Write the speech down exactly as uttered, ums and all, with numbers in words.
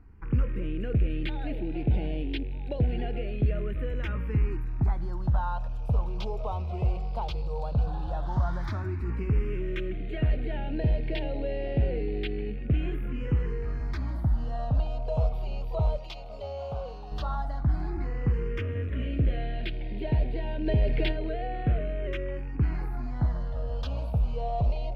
No pain, no gain, we feel the pain. But we no gain, yeah, we still have faith. Daddy, we back, so we hope and pray. Cause we know one day we are going to sorry to take. Jaja, make a way. This year, this year, me beg for forgiveness. Father, clean them, clean them. Jaja, make a way.